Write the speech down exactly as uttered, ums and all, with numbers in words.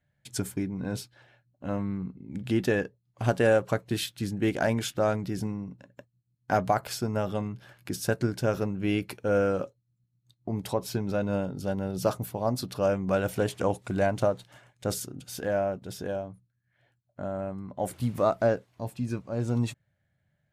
zufrieden ist, ähm, geht er, hat er praktisch diesen Weg eingeschlagen, diesen erwachseneren, gesettelteren Weg, äh, um trotzdem seine seine Sachen voranzutreiben, weil er vielleicht auch gelernt hat, dass dass er dass er ähm, auf die äh, auf diese Weise nicht